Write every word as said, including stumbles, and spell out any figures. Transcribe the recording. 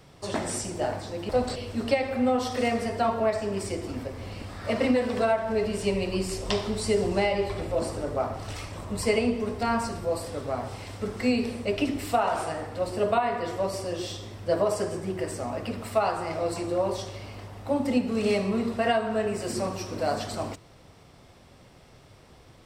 as necessidades. Então, e o que é que nós queremos então com esta iniciativa? Em primeiro lugar, como eu dizia no início, reconhecer o mérito do vosso trabalho, reconhecer a importância do vosso trabalho, porque aquilo que fazem do vosso trabalho, das vossas, da vossa dedicação, aquilo que fazem aos idosos, contribuem muito para a humanização dos cuidados que são